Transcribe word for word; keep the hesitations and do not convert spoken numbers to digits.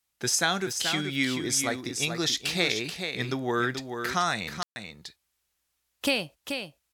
The sound of the sound Q U of is like the is English, like the English K, K in the word, in the word kind. kind. K, K.